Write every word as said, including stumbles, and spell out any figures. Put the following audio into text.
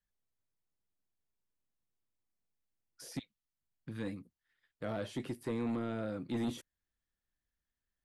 Sim, vem. Eu acho que tem uma. Existe